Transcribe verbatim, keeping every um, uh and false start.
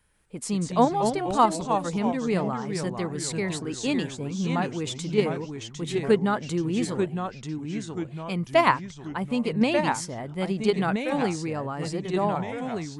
It seemed almost impossible for him to realize that there was scarcely anything he might wish to do which he could not do easily. In fact, I think it may be said that he did not fully realize it at all.